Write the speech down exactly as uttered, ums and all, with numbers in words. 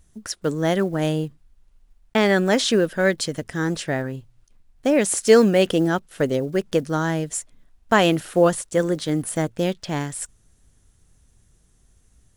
were led away, and unless you have heard to the contrary, they are still making up for their wicked lives by enforced diligence at their task.